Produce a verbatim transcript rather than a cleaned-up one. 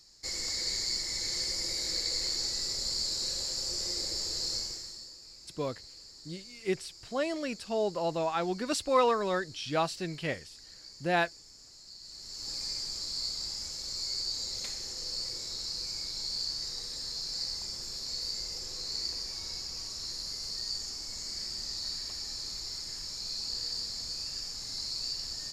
Book. It's plainly told, although I will give a spoiler alert just in case, that